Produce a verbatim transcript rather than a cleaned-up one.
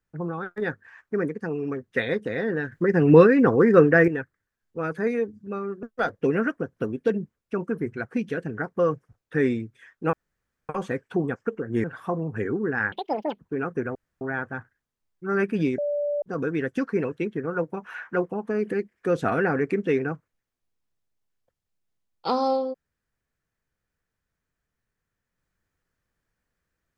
không nói nha, nhưng mà những cái thằng mà trẻ trẻ này nè, mấy thằng mới nổi gần đây nè, và thấy mà rất là tụi nó rất là tự tin trong cái việc là khi trở thành rapper thì nó nó sẽ thu nhập rất là nhiều. Không hiểu là tụi nó từ đâu ra ta, nó lấy cái gì ta, bởi vì là trước khi nổi tiếng thì nó đâu có đâu có cái cái cơ sở nào để kiếm tiền đâu. Ờ,